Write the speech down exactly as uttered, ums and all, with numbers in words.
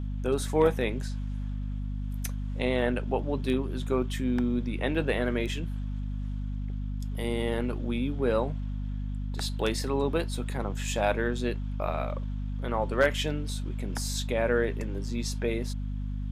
those four things, and what we'll do is go to the end of the animation, and we will displace it a little bit so it kind of shatters it uh, in all directions. We can scatter it in the Z space.